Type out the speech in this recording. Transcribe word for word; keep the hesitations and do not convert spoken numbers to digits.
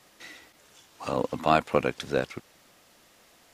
Well, a byproduct of that would